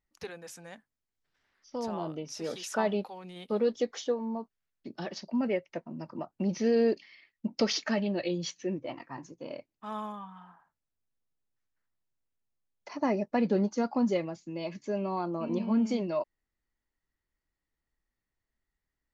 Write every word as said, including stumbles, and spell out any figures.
てるんですね。そうなんですよ。光プロジェクションマッピング、あれ、そこまでやってたかな、なんか、ま、水と光の演出みたいな感じで。ああ。ただ、やっぱり土日は混んじゃいますね。普通のあの、日本人の